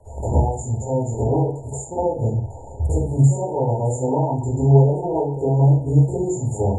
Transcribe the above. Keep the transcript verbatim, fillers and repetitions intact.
about some things that work for them, taking several of us along to do whatever work they might be occasion for.